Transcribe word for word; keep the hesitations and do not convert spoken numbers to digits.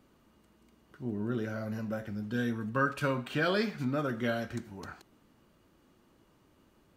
People were really high on him back in the day. Roberto Kelly, another guy people were